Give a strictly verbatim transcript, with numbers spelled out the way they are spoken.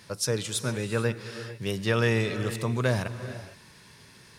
Když už jsme věděli, věděli, kdo v tom bude hrát,